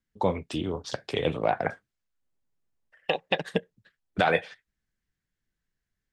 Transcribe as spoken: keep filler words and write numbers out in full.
contigo, o sea, qué raro. Dale.